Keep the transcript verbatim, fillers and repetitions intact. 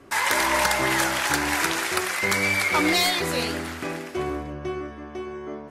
Amazing.